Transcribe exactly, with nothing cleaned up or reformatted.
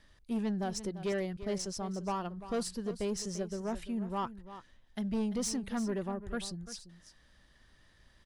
Even thus did Geryon place us on the bottom, close to the bases of the rough-hewn rock, and being disencumbered of our persons.